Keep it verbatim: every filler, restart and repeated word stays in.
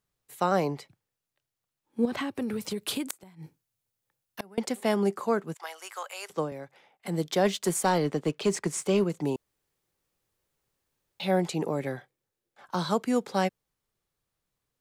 Fined. What happened with your kids then? I went to family court with my legal aid lawyer, and the judge decided that the kids could stay with me. Parenting order. I'll help you apply.